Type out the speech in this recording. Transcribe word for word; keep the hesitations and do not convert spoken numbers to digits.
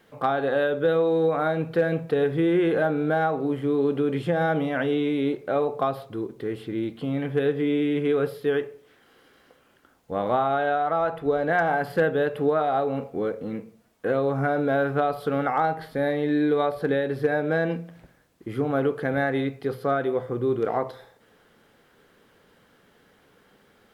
قد أبوا أن تنتفي أما وجود الجامع أو قصد تشريك ففيه والسع وغايرت وناسبت واو وإن أوهم فصل عكسا الوصل الزمن جمل كمال الاتصال وحدود العطف.